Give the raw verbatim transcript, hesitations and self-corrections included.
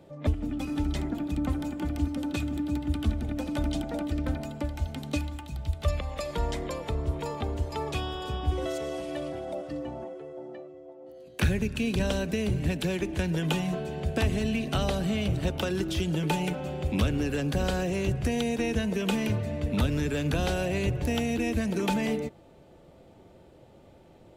धड़के यादें है धड़कन में, पहली आहें है पलचिन में, मन रंगाए तेरे रंग में, मन रंगाए तेरे रंग में।